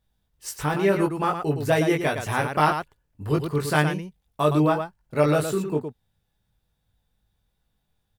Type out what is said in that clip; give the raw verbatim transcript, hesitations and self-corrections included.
स्थानीय रूपमा उब्जाइएका झारपात, भुत खुर्सानी, अदुवा र लसुनको